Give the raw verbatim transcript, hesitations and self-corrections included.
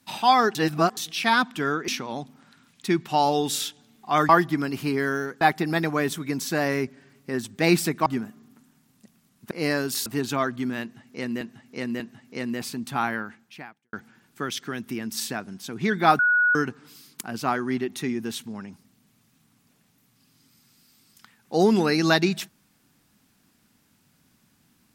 heart of this chapter to Paul's argument here. In fact, in many ways we can say his basic argument is his argument in, the, in, the, in this entire chapter, First Corinthians seven. So hear God's word as I read it to you this morning. Only let each